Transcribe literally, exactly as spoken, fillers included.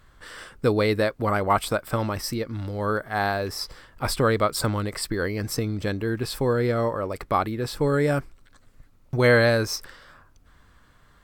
The way that when I watch that film, I see it more as a story about someone experiencing gender dysphoria or like body dysphoria. Whereas